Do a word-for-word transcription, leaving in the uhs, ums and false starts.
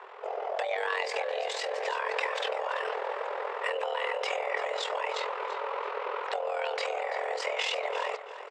But your eyes get used to the dark after a while, and the land here is white. The world here is a sheet of ice.